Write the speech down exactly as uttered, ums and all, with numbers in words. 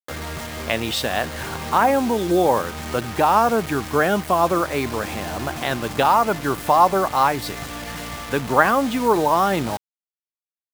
And he said, I am the Lord, the God of your grandfather Abraham, and the God of your father Isaac. The ground you are lying on